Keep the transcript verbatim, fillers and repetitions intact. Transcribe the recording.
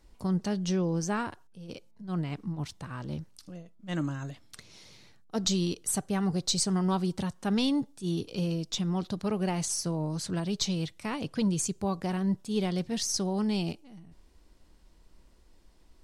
contagiosa e non è mortale. Eh, meno male. Oggi sappiamo che ci sono nuovi trattamenti e c'è molto progresso sulla ricerca e quindi si può garantire alle persone